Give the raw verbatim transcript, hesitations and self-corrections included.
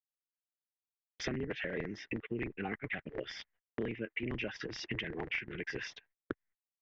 Some libertarians, including anarcho-capitalists, believe that penal justice in general should not exist.